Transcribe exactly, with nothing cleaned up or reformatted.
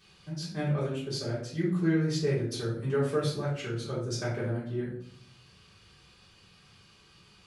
And others besides. You clearly stated, sir, in your first lectures of this academic year